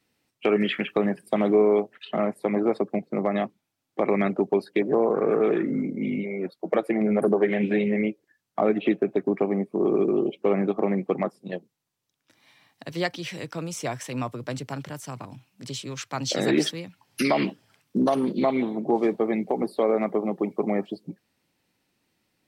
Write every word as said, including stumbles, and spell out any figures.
Wczoraj mieliśmy szkolenie z samego, z samych zasad funkcjonowania Parlamentu Polskiego i, i współpracy międzynarodowej między innymi, ale dzisiaj te, te kluczowe szkolenie z ochrony informacji nie wiem. W jakich komisjach sejmowych będzie pan pracował? Gdzieś już pan się zapisuje? Jest, mam, mam, mam w głowie pewien pomysł, ale na pewno poinformuję wszystkich.